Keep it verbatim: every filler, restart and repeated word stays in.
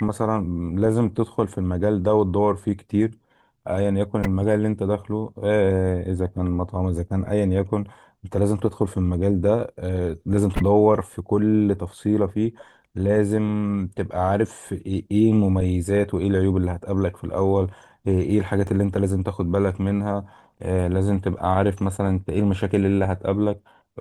مثلا لازم تدخل في المجال ده وتدور فيه كتير، ايا يكن المجال اللي انت داخله، آه، اذا كان مطعم، اذا كان ايا يكن، انت لازم تدخل في المجال ده، آه، لازم تدور في كل تفصيلة فيه. لازم تبقى عارف ايه إيه المميزات وايه العيوب اللي هتقابلك في الاول، ايه إيه الحاجات اللي انت لازم تاخد بالك منها. آه، لازم تبقى عارف مثلا انت ايه المشاكل اللي هتقابلك.